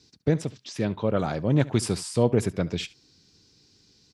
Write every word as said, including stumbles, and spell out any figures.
penso sia ancora live, ogni acquisto sopra i settantacinque